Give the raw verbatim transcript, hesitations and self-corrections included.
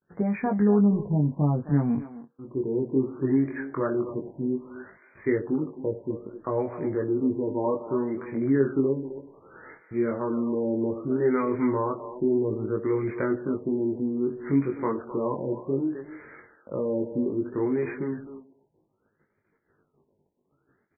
der Schablonenkennzeichnung. Gerätebild qualitativ sehr gut, was sich auch in der Lebenserwartung niederschlägt. Wir haben äh, Maschinen auf dem Markt stehen, also Schablonenstandsmaschinen, die fünfundzwanzig Jahre alt sind, äh, die elektronischen.